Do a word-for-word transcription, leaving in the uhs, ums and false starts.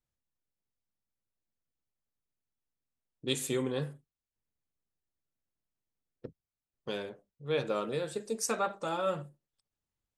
De filme, né? É, verdade. A gente tem que se adaptar.